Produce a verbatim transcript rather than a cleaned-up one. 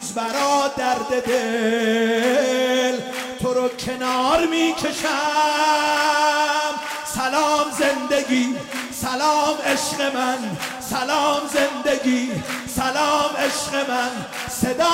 برا درد دل تو رو کنار میکشم. سلام زندگی، سلام عشق من، سلام زندگی، سلام عشق من. صدا